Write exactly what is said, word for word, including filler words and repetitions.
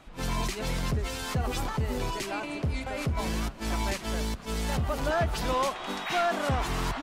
ovviamente dalla parte del Lazio, il palleggio per